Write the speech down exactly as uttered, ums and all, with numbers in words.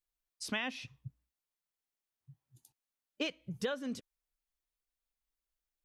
Smash. It doesn't